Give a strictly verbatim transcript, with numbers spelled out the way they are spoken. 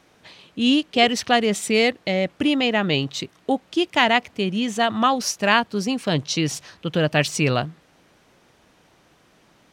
E quero esclarecer, é, primeiramente, o que caracteriza maus tratos infantis, doutora Tarsila?